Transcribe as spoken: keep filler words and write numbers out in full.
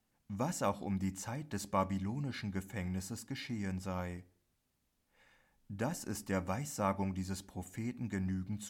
was auch um die Zeit des babylonischen Gefängnisses geschehen sei. Das ist der Weissagung dieses Propheten genügend